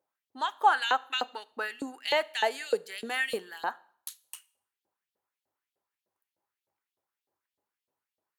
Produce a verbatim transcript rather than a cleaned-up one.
Mọ́kànlá papọ̀ pẹ̀lú ẹẹ́ta yóò jẹ́ mẹ́rìnlá.